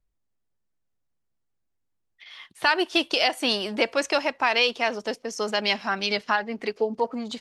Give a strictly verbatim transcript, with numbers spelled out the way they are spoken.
Sabe que, que, assim, depois que eu reparei que as outras pessoas da minha família fazem tricô um pouco de